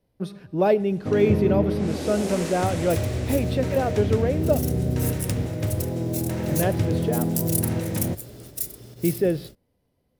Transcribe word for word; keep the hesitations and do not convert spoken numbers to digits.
lightning crazy, and all of a sudden the sun comes out, and you're like, hey, check it out, there's a rainbow. And that's this chapel. He says,